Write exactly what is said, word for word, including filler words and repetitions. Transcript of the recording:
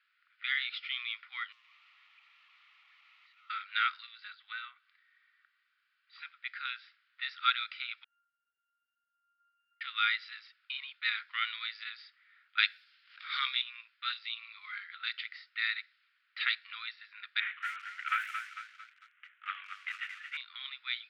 very extremely important. Um, not lose as well, simply because this audio cable neutralizes any background noises like humming, buzzing, or electric static type noises in the background of an audio. Um, and this is the only way you